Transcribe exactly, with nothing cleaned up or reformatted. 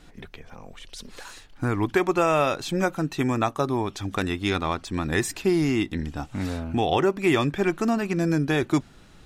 이렇게 예상하고 싶습니다. 네, 롯데보다 심각한 팀은 아까도 잠깐 얘기가 나왔지만 에스케이입니다. 네. 뭐 어렵게 연패를 끊어내긴 했는데 그